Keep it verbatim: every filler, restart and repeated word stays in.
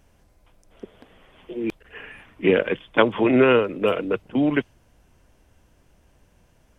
Ja, et samfundet, når, når du